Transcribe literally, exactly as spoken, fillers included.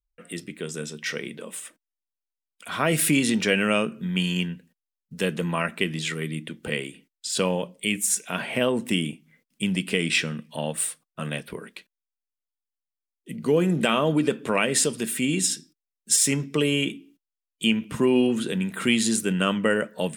is because there's a trade-off. High fees in general mean that the market is ready to pay. So it's a healthy indication of a network. Going down with the price of the fees simply improves and increases the number of